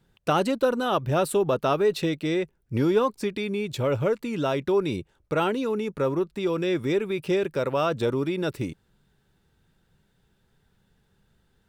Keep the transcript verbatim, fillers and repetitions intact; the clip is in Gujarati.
તાજેતરના અભ્યાસો બતાવે છે કે, ન્યૂયોર્ક સિટીની ઝળહળતી લાઈટોની, પ્રાણીઓની પ્રવૃત્તિઓને વેરવિખેર કરવા જરૂરી નથી.